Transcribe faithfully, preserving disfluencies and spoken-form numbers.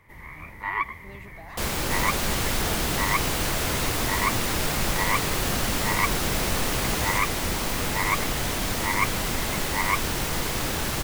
There's your back.